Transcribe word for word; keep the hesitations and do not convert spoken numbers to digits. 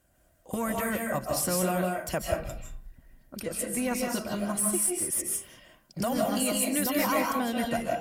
Order of the Solar Temple. Okej, så det är alltså typ en nazistisk. De är, nu ska jag allt möjligt där.